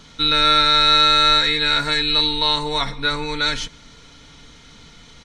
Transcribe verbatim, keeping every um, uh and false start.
لا إله إلا الله وحده لا شريك له